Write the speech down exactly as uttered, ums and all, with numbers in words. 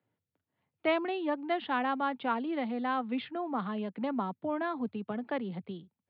તેમણે યજ્ઞશાળામાં ચાલી રહેલા વિષ્ણુ મહાયજ્ઞમાં પૂર્ણાહુતિ પણ કરી હતી.